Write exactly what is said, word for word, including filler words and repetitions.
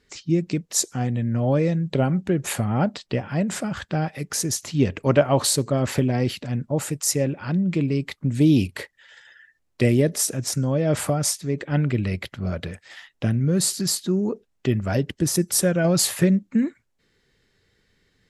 hier gibt es einen neuen Trampelpfad, der einfach da existiert oder auch sogar vielleicht einen offiziell angelegten Weg, der jetzt als neuer Forstweg angelegt wurde, dann müsstest du den Waldbesitzer rausfinden